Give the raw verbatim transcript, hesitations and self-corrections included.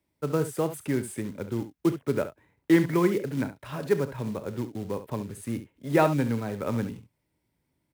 Soft ꯁ꯭ꯀꯤꯜꯁꯤꯡ ꯑꯗꯨ ꯎꯠꯄꯗ employee ꯑꯗꯨꯅ ꯊꯥꯖꯕ ꯊꯝꯕ ꯑꯗꯨ ꯎꯕ ꯐꯪꯕꯁꯤ ꯌꯥꯝꯅ ꯅꯨꯡꯉꯥꯏꯕ ꯑꯃꯅꯤ꯫